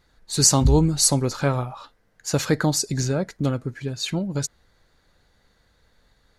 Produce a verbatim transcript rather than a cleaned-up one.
Ce syndrome semble très rare, sa fréquence exacte dans la population reste